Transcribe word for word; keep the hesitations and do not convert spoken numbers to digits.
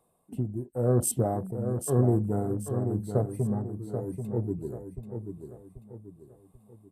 to the air staff in the early days of exceptional activity.